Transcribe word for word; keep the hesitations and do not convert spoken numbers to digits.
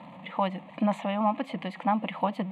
приходят на своем опыте, то есть к нам приходят